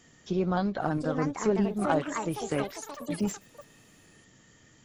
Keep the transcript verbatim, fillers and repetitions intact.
Jemand anderen zu lieben als dich selbst. Dies